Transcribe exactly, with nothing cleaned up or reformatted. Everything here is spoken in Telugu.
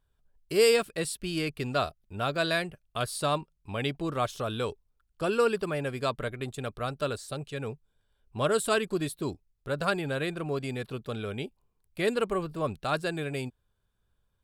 ఏఎఫ్ఎస్పిఏ కింద నాగాలాండ్, అస్సాం, మణిపూర్ రాష్ట్రాల్లో కల్లోలితమైనవిగా ప్రకటించిన ప్రాంతాల సంఖ్యను మరోసారి కుదిస్తూ ప్రధాని నరేంద్ర మోదీ నేతృత్వంలోని కేంద్ర ప్రభుత్వం తాజా నిర్ణయం